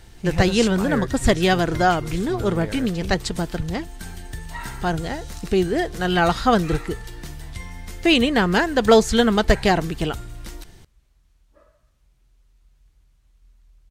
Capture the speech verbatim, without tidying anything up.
இந்த தையல் வந்து நமக்கு சரியாக வருதா அப்படின்னு ஒரு வாட்டி நீங்கள் தைச்சு பார்த்துருங்க. பாருங்கள், இப்போ இது நல்ல அழகாக வந்திருக்கு. இப்போ இனி நாம் இந்த ப்ளவுஸில் நம்ம தைக்க ஆரம்பிக்கலாம்.